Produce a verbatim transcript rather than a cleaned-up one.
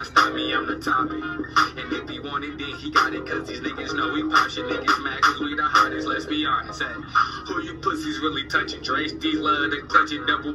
Stop me, I'm the topic. And if he want it, then he got it. Cause these niggas know we pop shit. Niggas mad cause we the hottest, let's be honest. Hey, who you pussies really touching? Dre, these love, they clutching double.